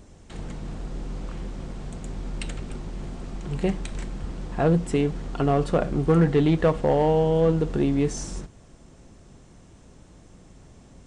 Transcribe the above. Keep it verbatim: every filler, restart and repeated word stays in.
Okay, have it saved, and also I'm going to delete off all the previous